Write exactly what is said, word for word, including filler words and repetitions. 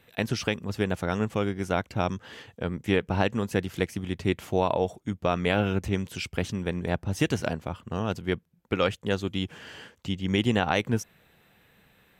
einzuschränken, was wir in der vergangenen Folge gesagt haben. Ähm, wir behalten uns ja die Flexibilität vor, auch über mehrere Themen zu sprechen, wenn mehr passiert ist einfach. Ne? Also wir beleuchten ja so die, die, die Medienereignisse